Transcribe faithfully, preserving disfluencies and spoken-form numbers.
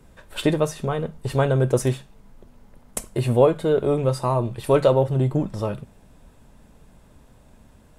Versteht ihr, was ich meine? Ich meine damit, dass ich, ich wollte irgendwas haben. Ich wollte aber auch nur die guten Seiten.